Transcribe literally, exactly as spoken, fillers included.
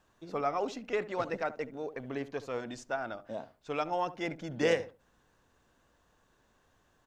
Zolang als je een keertje, want ik, had, ik, ik bleef tussen hun staan. Ja. Zolang we een keertje daar.